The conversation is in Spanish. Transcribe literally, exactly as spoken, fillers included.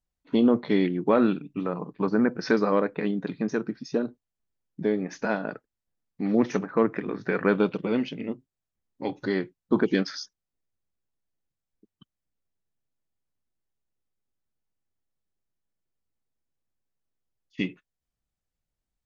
Imagino que igual lo- los N P Cs ahora que hay inteligencia artificial deben estar mucho mejor que los de Red Dead Redemption, ¿no? ¿O que tú qué piensas? Sí.